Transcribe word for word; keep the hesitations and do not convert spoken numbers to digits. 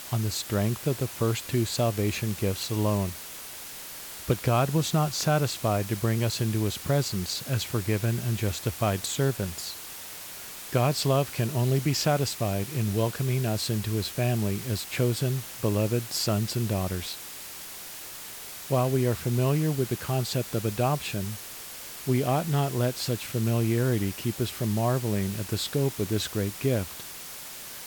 on the strength of the first two salvation gifts alone. But God was not satisfied to bring us into His presence as forgiven and justified servants. God's love can only be satisfied in welcoming us into His family as chosen, beloved sons and daughters. While we are familiar with the concept of adoption, we ought not let such familiarity keep us from marveling at the scope of this great gift.